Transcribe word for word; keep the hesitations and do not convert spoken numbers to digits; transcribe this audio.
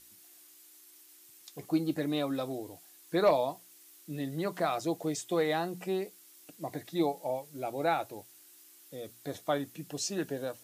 e quindi per me è un lavoro. Però nel mio caso questo è anche, ma perché io ho lavorato eh, per fare il più possibile per